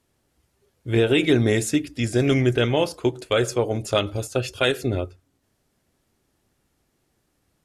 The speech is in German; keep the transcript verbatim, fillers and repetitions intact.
Wer regelmäßig die Sendung mit der Maus guckt, weiß, warum Zahnpasta Streifen hat.